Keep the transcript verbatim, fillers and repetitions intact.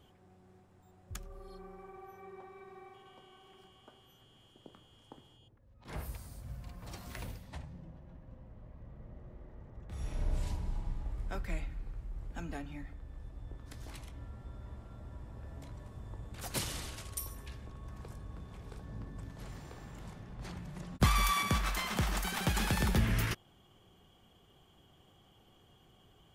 Okay, I'm done here.